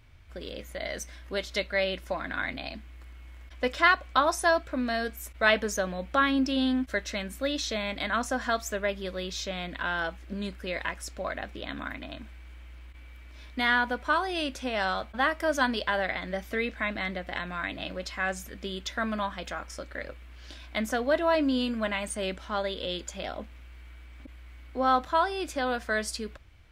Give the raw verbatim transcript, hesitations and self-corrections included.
nucleases, which degrade foreign R N A. The cap also promotes ribosomal binding for translation and also helps the regulation of nuclear export of the mRNA. Now, the poly A tail, that goes on the other end, the three prime end of the mRNA, which has the terminal hydroxyl group. And so what do I mean when I say poly A tail? Well, poly A tail refers to